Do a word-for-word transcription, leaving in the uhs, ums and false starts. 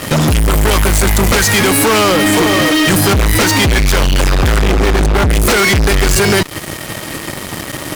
The real cause it's too risky to fraud. You feel frisky to jump. Thirty niggas in the